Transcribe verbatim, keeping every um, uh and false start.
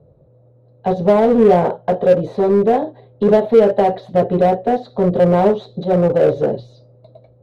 Es va aliar a Trebisonda i va fer atacs de pirates contra naus genoveses.